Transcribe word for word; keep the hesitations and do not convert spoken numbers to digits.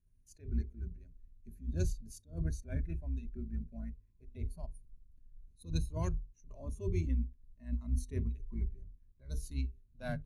stable equilibrium. If you just disturb it slightly from the equilibrium point, it takes off. So this rod should also be in an unstable equilibrium. Let us see that